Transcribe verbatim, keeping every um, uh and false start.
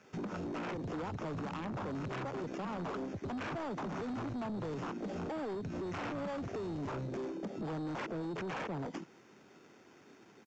Simply upload your answer, set your time, and search a series of numbers, all with zero fees. When the stage is set.